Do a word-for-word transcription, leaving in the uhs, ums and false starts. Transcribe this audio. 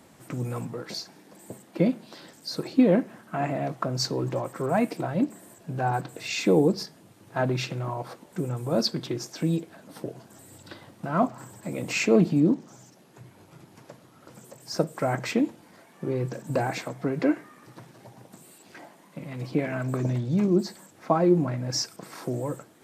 two numbers. Okay, so here I have console.writeLine that shows addition of two numbers, which is three and four. Now I can show you subtraction with dash operator, and here I'm going to use five minus four